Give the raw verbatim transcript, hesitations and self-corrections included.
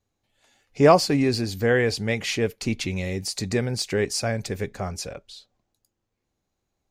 He also uses various makeshift teaching aids to demonstrate scientific concepts.